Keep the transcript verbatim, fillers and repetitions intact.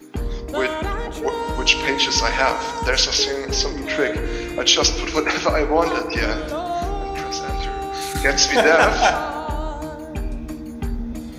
with which pages I have. There's a simple trick. I just put whatever I want at the end and press enter. Gets me deaf.